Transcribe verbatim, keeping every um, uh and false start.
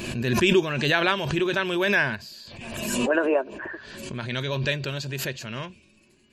del Piru, con el que ya hablamos. Piru, ¿qué tal? Muy buenas. Buenos días. Me imagino que contento, ¿no? Satisfecho, ¿no?